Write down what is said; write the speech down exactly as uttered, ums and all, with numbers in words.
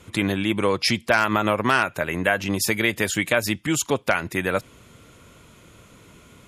nel libro Città a mano armata, le indagini segrete sui casi più scottanti della